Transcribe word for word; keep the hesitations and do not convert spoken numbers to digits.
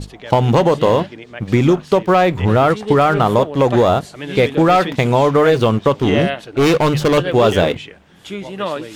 সম্ভৱতঃ বিলুপ্তপ্ৰায় ঘোঁৰাৰ খুৰাৰ নালত লগোৱা কেঁকুৰাৰ ঠেঙৰ দৰে যন্ত্ৰটো এই অঞ্চলত পোৱা যায়।